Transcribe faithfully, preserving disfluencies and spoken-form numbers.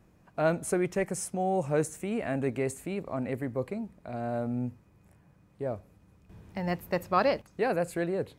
Um, so we take a small host fee and a guest fee on every booking. Um, yeah. And that's, that's about it? Yeah, that's really it.